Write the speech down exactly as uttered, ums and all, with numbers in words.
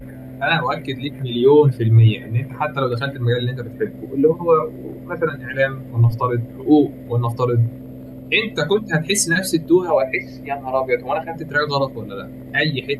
انا اؤكد ليك مليون في الميه ان انت حتى لو دخلت المجال اللي انت بتحبه اللي هو مثلا اعلام، ولنفترض حقوق، ولنفترض، انت كنت هتحس نفس التوهه، وهتحس يا نهار ابيض هو انا خدت تراك غلط ولا لا. اي حته